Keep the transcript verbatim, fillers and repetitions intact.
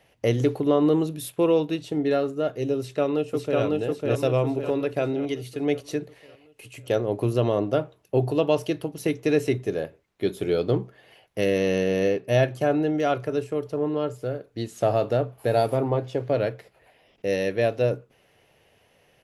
elde kullandığımız bir spor olduğu için biraz da el alışkanlığı çok önemli. Çok Mesela ben bu konuda kendimi geliştirmek için küçükken okul zamanında okula basket topu sektire sektire götürüyordum. Ee, eğer kendim bir arkadaş ortamın varsa bir sahada beraber maç yaparak e, veya da